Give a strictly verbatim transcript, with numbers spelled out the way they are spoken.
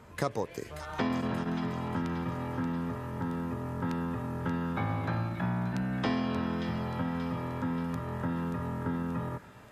Capote.